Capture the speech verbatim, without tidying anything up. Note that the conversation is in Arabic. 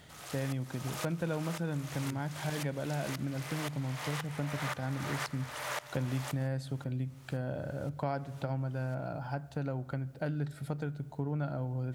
تاني وكده. فانت لو مثلا كان معاك حاجة بقالها من ألفين وتمنتاشر فانت كنت عامل اسم وكان ليك ناس وكان ليك آه، قاعدة عملاء، حتى لو كانت قلت في فترة الكورونا او